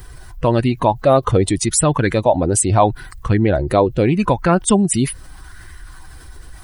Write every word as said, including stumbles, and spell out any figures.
當一啲國家拒絕接收佢哋嘅國民嘅時候，佢未能夠對呢啲國家終止